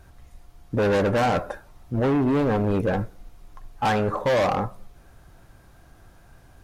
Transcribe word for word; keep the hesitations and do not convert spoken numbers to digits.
de verdad. Muy bien, amiga. Ainhoa.